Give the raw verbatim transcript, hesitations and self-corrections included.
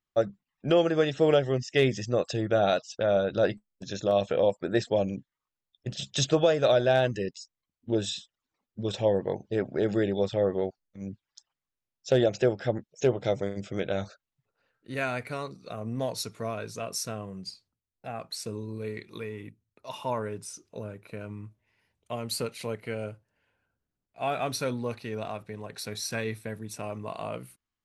I normally when you fall over on skis, it's not too bad. Uh, like you just laugh it off. But this one, it's just the way that I landed was was horrible. It it really was horrible. Um, so yeah, I'm still com still recovering from it now. Yeah, I can't. I'm not surprised. That sounds absolutely horrid. Like, um, I'm such like a. I, I'm so lucky that I've been like so safe every time that I've